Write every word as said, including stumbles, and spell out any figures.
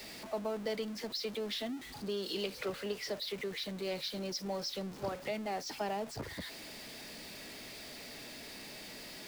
about the ring substitution. The electrophilic substitution reaction is most important as far as